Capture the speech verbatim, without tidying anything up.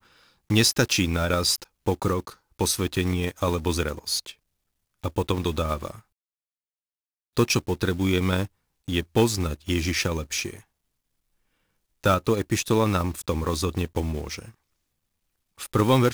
Nestačí narast, pokrok, posvetenie alebo zrelosť. A potom dodáva: to, čo potrebujeme, je poznať Ježiša lepšie. Táto epištola nám v tom rozhodne pomôže. V prvom verši